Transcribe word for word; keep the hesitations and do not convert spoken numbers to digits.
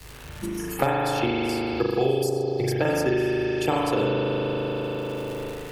Fact sheets, reports, expenses, charter.